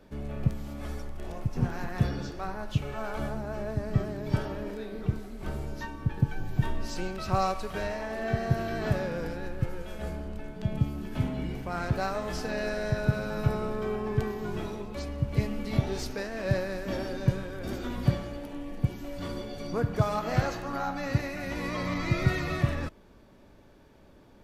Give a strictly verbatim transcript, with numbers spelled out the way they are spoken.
Times my trials seems hard to bear. We find ourselves in deep despair, but God has promised